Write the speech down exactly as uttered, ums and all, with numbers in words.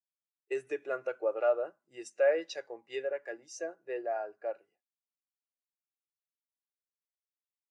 Es de planta cuadrada y está hecha con piedra caliza de la Alcarria.